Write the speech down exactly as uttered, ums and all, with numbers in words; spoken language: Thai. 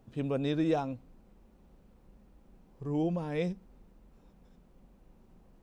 พิมพ์วันนี้หรือยังรู้ไหม